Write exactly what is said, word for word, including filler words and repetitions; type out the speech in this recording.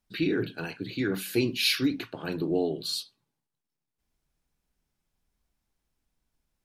appeared, and I could hear a faint shriek behind the walls.